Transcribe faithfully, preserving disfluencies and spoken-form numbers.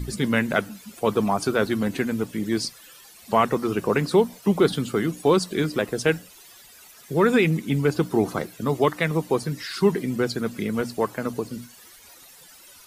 obviously meant at, for the masses, as you mentioned in the previous part of this recording. So two questions for you. First is, like I said, what is the in investor profile? You know, what kind of a person should invest in a P M S? What kind of person